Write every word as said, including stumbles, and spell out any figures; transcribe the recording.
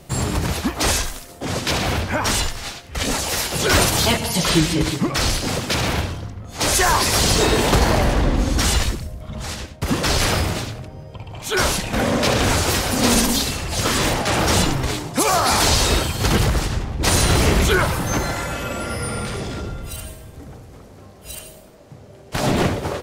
Executed.